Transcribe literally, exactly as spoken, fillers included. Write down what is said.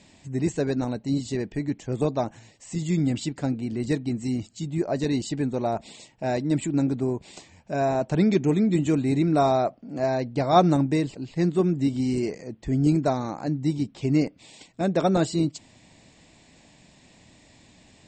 Dirisabe nangla tenji chebe pyoge chozo dang siju nyamship kangi lejer genzi jidu ajari shibenzo la nyamshuk nangado taringi rolling dunjo lirim la gyaga nangbe lenzom digi tuning dang an digi kene an daga nangshin